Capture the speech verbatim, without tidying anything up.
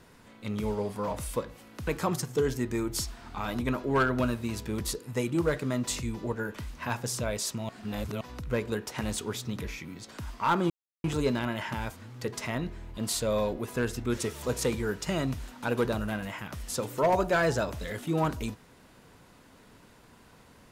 in your overall foot. When it comes to Thursday boots, uh, and you're gonna order one of these boots, they do recommend to order half a size smaller than regular tennis or sneaker shoes. I'm usually a nine and a half to ten, and so with Thursday boots, if let's say you're a ten, I'd go down to nine and a half. So for all the guys out there, if you want a